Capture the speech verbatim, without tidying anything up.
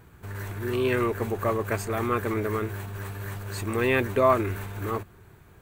Ini yang kebuka bekas lama teman-teman, semuanya down. Maaf.